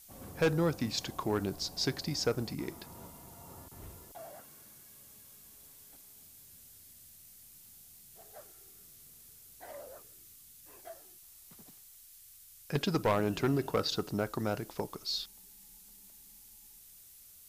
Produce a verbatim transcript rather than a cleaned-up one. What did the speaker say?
Head northeast to coordinates sixty seventy-eight. Enter the barn and turn the quest to the necromantic focus.